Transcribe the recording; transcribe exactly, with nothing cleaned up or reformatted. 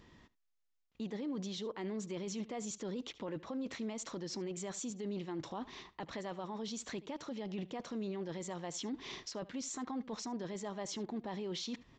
Idré-Modijo annonce des résultats historiques pour le premier trimestre de son exercice deux mille vingt-trois, après avoir enregistré quatre virgule quatre millions de réservations, soit plus cinquante pour cent de réservations comparées aux chiffres